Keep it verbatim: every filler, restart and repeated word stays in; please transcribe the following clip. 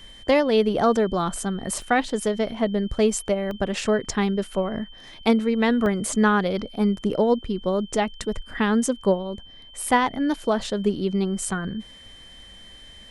There lay the elder blossom, as fresh as if it had been placed there but a short time before, and Remembrance nodded, and the old people, decked with crowns of gold, sat in the flush of the evening sun.